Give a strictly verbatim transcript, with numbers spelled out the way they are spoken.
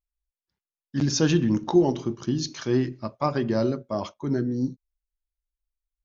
Il s'agit d'une co-entreprise créée à parts égales par Konami.